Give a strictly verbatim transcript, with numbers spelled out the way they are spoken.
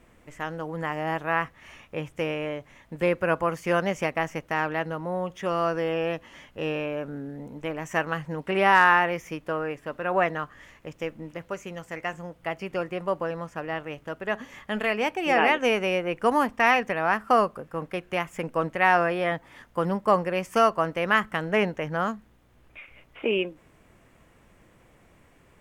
Empezando una guerra este, de proporciones, y acá se está hablando mucho de, eh, de las armas nucleares y todo eso, pero bueno, este, después si nos alcanza un cachito del tiempo podemos hablar de esto, pero en realidad quería Dale. hablar de, de, de cómo está el trabajo, con qué te has encontrado ahí en, con un congreso con temas candentes, ¿no? Sí.